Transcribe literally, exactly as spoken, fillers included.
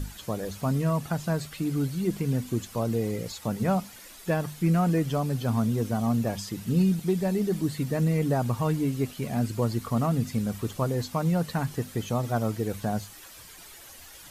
فوتبال اسپانیا پس از پیروزی تیم فوتبال اسپانیا در فینال جام جهانی زنان در سیدنی به دلیل بوسیدن لب‌های یکی از بازیکنان تیم فوتبال اسپانیا تحت فشار قرار گرفته است